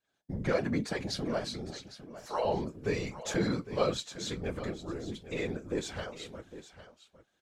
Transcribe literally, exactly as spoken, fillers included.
going to be taking some lessons from the two most significant rooms in this house.